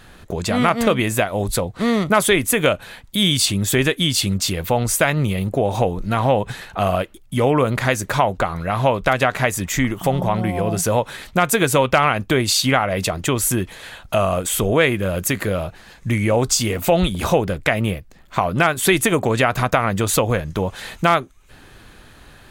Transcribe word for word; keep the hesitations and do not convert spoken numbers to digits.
国家，那特别是在欧洲，嗯，那所以这个疫情随着疫情解封三年过后，然后呃邮轮开始靠港，然后大家开始去疯狂旅游的时候，哦、那这个时候当然对希腊来讲就是呃所谓的这个旅游解封以后的概念。好，那所以这个国家它当然就受惠很多。那